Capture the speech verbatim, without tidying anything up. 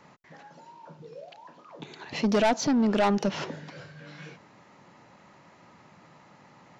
Федерация мигрантов.